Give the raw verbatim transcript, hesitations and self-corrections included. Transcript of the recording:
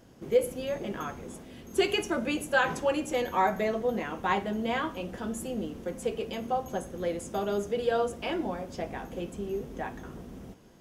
this year in August. Tickets for Beatstock twenty ten are available now. Buy them now and come see me. For ticket info plus the latest photos, videos, and more, check out K T U dot com.